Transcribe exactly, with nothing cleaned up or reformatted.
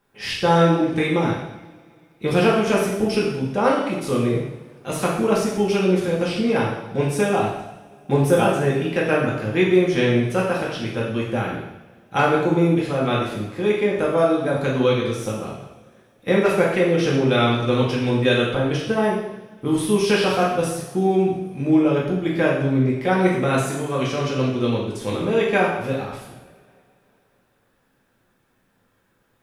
שתיים תימן. אם חשבנו שהסיפור של בוטן הוא קיצוני, אז חכו לסיפור של הנבחרת השנייה, מונצרט. מונצרט זה אי קטן בקריבים שנמצא תחת שליטת בריטניה. המקומיים בכלל מעדיפים קריקט, אבל גם כדורגל זה סבבה. הם דווקא כן נרשמו למוקדמות של מונדיאל אלפיים ושתיים, והובסו שש אחת בסיכום מול הרפובליקה הדומיניקנית בסיבוב הראשון של המוקדמות בצפון אמריקה, ואף.